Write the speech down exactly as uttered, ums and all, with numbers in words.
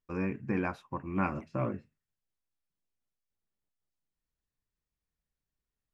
de, de las jornadas, ¿sabes?